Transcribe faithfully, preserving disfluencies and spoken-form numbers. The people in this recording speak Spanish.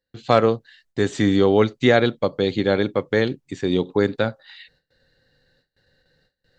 Faro decidió voltear el papel, girar el papel y se dio cuenta